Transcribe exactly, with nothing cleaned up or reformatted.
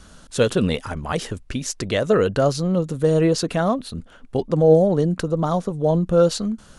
Certainly I might have pieced together a dozen of the various accounts and put them all into the mouth of one person,